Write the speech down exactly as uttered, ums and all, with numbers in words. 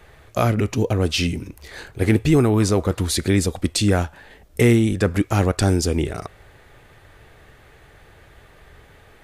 r dot org. Lakini pia unaweza ukatusikiliza kupitia A W R Tanzania.